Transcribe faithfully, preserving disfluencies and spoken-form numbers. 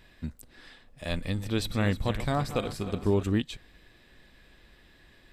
An interdisciplinary podcast that looks at the broad reach